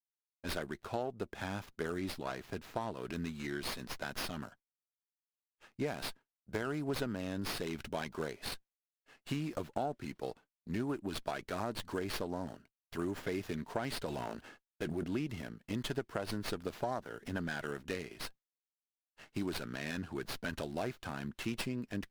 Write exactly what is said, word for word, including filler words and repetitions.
as I recalled the path Barry's life had followed in the years since that summer. Yes, Barry was a man saved by grace. He, of all people, knew it was by God's grace alone, through faith in Christ alone, that would lead him into the presence of the Father in a matter of days. He was a man who had spent a lifetime teaching and